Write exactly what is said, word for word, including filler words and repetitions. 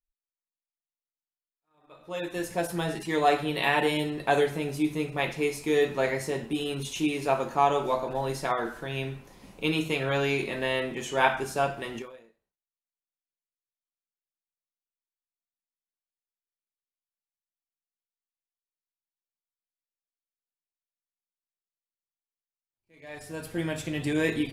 But play with this, customize it to your liking, add in other things you think might taste good. Like I said, beans, cheese, avocado, guacamole, sour cream, anything really, and then just wrap this up and enjoy it. Okay guys, so that's pretty much going to do it. You